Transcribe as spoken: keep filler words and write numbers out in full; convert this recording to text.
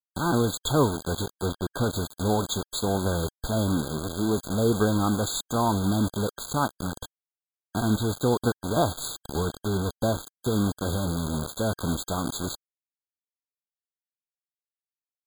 I was told that it was because his lordship saw very plainly that he was labouring under strong mental excitement, and he thought that rest would be the best thing for him in the circumstances.